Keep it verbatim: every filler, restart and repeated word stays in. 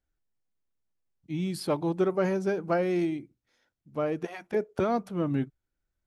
Isso, a gordura vai, rese- vai, vai derreter tanto, meu amigo.